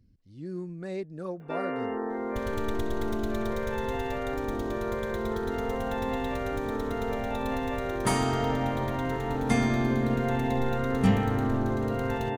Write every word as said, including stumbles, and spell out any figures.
You made no bargain.